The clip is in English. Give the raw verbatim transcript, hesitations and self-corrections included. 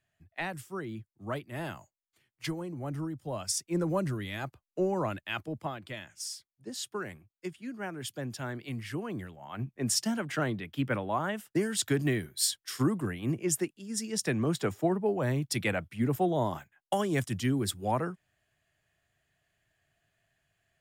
ad-free right now. Join Wondery Plus in the Wondery app or on Apple Podcasts. This spring, if you'd rather spend time enjoying your lawn instead of trying to keep it alive, there's good news. TruGreen is the easiest and most affordable way to get a beautiful lawn. All you have to do is water,